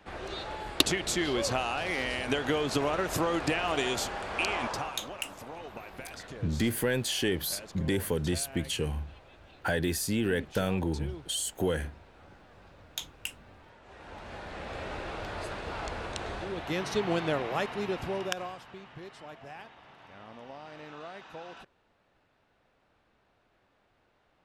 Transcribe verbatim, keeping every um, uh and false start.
two two is high, and there goes the runner. Throw down is in time. What a throw by Vasquez. Different shapes dey for this picture. I dey see rectangle, square. Against him when they're likely to throw that off-speed pitch like that. Down the line in right, Cole.